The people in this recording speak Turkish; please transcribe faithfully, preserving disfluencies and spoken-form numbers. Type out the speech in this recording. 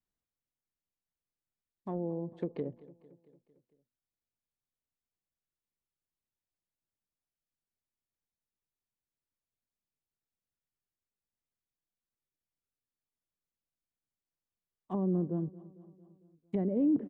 Oo, çok iyi. Anladım. Yani en